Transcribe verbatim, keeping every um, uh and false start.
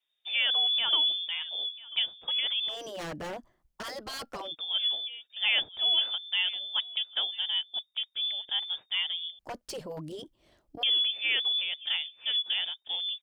ಅರ್ಮೇನಿಯಾದ Alva county ಕೊಚ್ಚಿ ಹೋಗಿ